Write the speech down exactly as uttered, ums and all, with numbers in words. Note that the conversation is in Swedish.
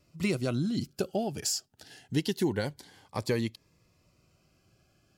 blev jag lite avis. Vilket gjorde att jag gick